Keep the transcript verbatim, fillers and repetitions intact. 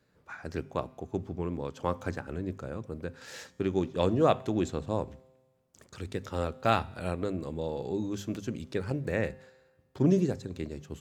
봐야 될 것 같고 그 부분은 뭐 정확하지 않으니까요. 그런데 그리고 연휴 앞두고 있어서 그렇게 강할까라는 뭐 의심도 좀 있긴 한데 분위기 자체는 굉장히 좋습니다.